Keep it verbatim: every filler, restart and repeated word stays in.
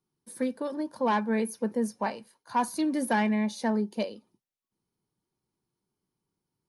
He frequently collaborates with his wife, costume designer Shelly Kay.